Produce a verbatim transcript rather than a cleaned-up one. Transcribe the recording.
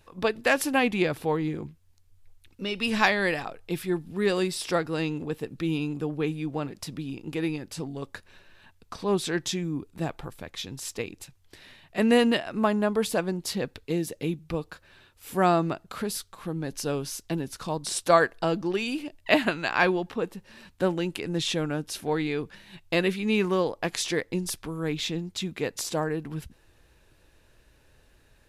But that's an idea for you. Maybe hire it out if you're really struggling with it being the way you want it to be and getting it to look closer to that perfection state. And then my number seven tip is a book from Chris Kremitzos, and it's called Start Ugly, and I will put the link in the show notes for you. And if you need a little extra inspiration to get started with